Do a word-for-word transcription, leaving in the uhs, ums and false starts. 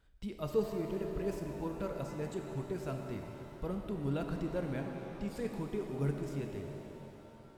ती associated press reporter असल्याचे खोटे सांगते, परंतु मुलाखतीदरम्यान तिचे खोटे उघडकीस येते.